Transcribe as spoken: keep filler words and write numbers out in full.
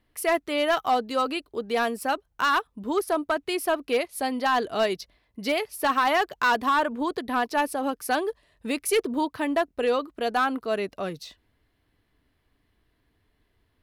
एक सए तेरह औद्योगिक उद्यानसब आ भू सम्पत्तिसब के सञ्जाल अछि जे सहायक आधारभूत ढाँचासभक सङ्ग विकसित भूखण्डक प्रयोग प्रदान करैत अछि।